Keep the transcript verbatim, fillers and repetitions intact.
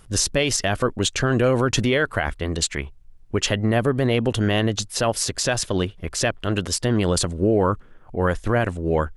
The space effort was turned over to the aircraft industry, which had never been able to manage itself successfully except under the stimulus of war or a threat of war.